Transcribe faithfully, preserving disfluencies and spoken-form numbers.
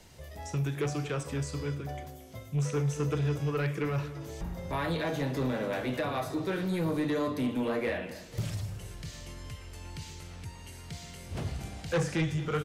jsem teďka součástí S U V, tak musím se držet modré krve. Páni a gentlemanové, vítám vás u prvního video týdnu legend. S K T proti